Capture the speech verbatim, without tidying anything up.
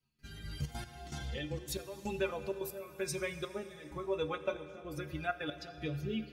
El Borussia Dortmund derrotó dos cero al P S V Eindhoven en el juego de vuelta de octavos de final de la Champions League.